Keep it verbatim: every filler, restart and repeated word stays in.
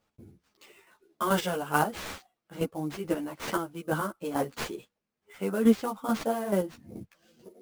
Enjolras répondit d'un accent vibrant et altier: « Révolution française!